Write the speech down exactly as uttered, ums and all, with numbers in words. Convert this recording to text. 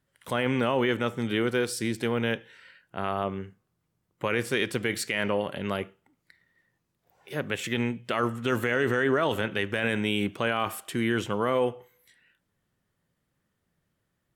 claim, no, we have nothing to do with this. He's doing it. Um, but it's a, it's a big scandal. And like, yeah, Michigan are, they're very, very relevant. They've been in the playoff two years in a row.